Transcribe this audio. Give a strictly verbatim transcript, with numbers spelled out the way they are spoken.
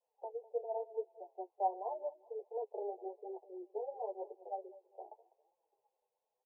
Повышенное развитие функциональности мы принадлежим к единому роду человеческому.